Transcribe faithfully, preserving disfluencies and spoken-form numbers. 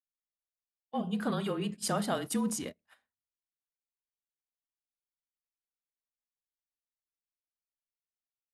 哦，你可能有一小小的纠结。